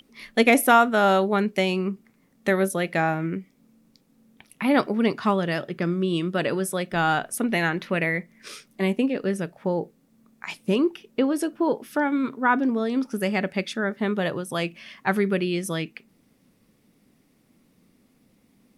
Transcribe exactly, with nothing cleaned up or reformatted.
Like I saw the one thing, there was like, um, I don't wouldn't call it a, like a meme, but it was like a, something on Twitter. And I think it was a quote. I think it was a quote from Robin Williams because they had a picture of him, but it was like, everybody is like,